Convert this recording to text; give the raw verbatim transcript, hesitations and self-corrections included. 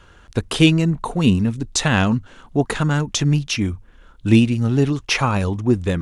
The king and queen of the town will come out to meet you, leading a little child with them.